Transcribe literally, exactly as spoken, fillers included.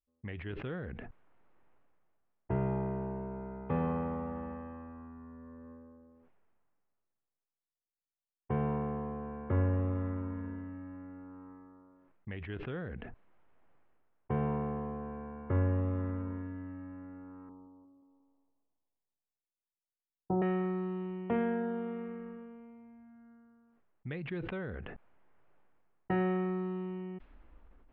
Major third. Major third. Major third.